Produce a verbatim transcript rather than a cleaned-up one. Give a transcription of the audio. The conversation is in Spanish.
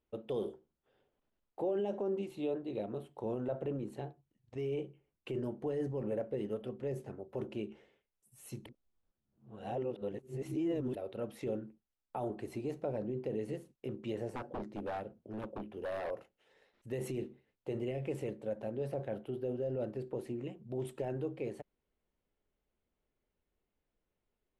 todo, con la condición, digamos, con la premisa de que no puedes volver a pedir otro préstamo, porque si tú a los dólares deciden la otra opción, aunque sigues pagando intereses, empiezas a cultivar una cultura de ahorro. Es decir, tendría que ser tratando de sacar tus deudas lo antes posible, buscando que esa